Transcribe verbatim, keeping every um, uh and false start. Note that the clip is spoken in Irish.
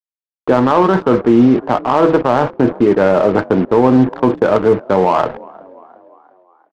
Gan áras ar bí tá ard a bheas na tíre agus an dóin tuilte agah de bharr.